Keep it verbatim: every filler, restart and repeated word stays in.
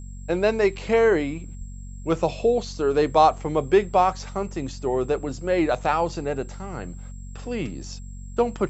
and then they carry with a holster they bought from a big box hunting store that was made a thousand at a time. Please, don't put